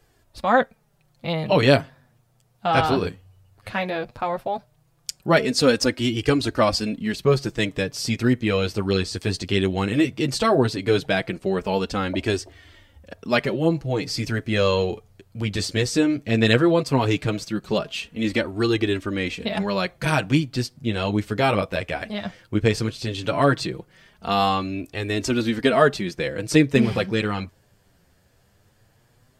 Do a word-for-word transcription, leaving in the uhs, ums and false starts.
smart and... Oh, yeah. Uh, Absolutely. Kind of powerful. Right, and so it's like he, he comes across, and you're supposed to think that C three P O is the really sophisticated one. And it, in Star Wars, it goes back and forth all the time because, like, at one point, C three P O, we dismiss him, and then every once in a while he comes through clutch, and he's got really good information. Yeah. And we're like, God, we just, you know, we forgot about that guy. Yeah. We pay so much attention to R two. Um, and then sometimes we forget R two's there. And same thing with, like, later on.